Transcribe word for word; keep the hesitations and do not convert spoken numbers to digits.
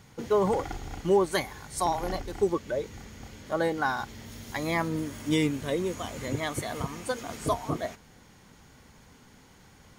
cơ hội mua rẻ so với lại cái khu vực đấy. Cho nên là anh em nhìn thấy như vậy thì anh em sẽ nắm rất là rõ đấy.